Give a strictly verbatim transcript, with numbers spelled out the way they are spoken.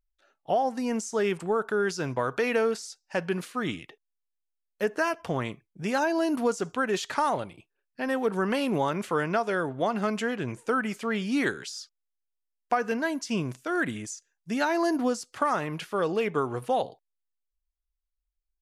All the enslaved workers in Barbados had been freed. At that point, the island was a British colony, and it would remain one for another one hundred thirty-three years. By the nineteen thirties, the island was primed for a labor revolt.